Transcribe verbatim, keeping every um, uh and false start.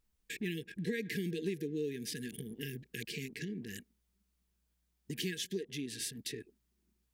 You know, Greg, come, but leave the Williamson at home. I, I can't come then. You can't split Jesus in two.